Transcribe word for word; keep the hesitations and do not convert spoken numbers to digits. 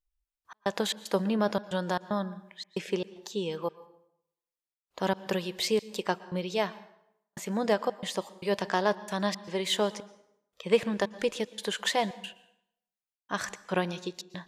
Αλλά τόσο στο μνήμα των ζωντανών, στη φυλακή εγώ. Τώρα που τρογυψίρα και η κακομοιριά, να θυμούνται ακόμη στο χωριό τα καλά του Θανάση Βρυσώτη και δείχνουν τα σπίτια τους στους ξένους. Αχ, τι χρόνια κι εκείνα.